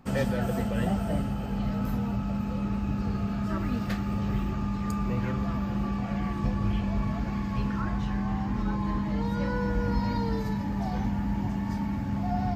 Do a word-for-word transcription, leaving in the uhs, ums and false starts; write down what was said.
lebih banyak.